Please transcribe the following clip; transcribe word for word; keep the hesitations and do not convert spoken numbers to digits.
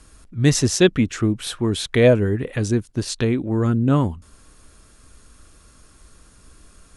Mississippi troops were scattered as if the state were unknown.